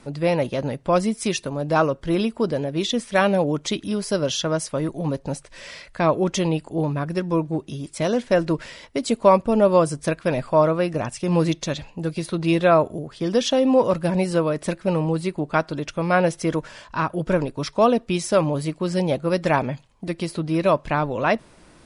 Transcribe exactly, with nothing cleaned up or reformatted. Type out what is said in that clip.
dve na jednoj poziciji, što mu je dalo priliku da na više strana uči i usavršava svoju umetnost. Kao učenik u Magdeburgu i Zellerfeldu već je komponovao za crkvene horove i gradske muzičare. Dok je studirao u Hildesheimu, organizovao je crkvenu muziku u katoličkom manastiru, a upravniku škole pisao muziku za njegove drame. Dok je studirao pravo u Leipzigu,